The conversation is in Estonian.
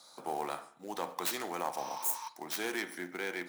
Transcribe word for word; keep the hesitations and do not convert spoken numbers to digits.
poole muudab ka sinu elavamaks, pulseerib, vibreerib